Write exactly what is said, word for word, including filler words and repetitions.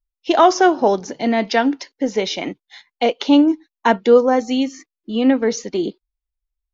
He also holds an adjunct position at King Abdulaziz University.